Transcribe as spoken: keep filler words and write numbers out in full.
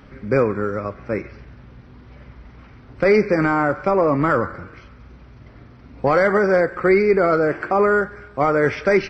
builder of faith. Faith in our fellow Americans, whatever their creed or their color or their station.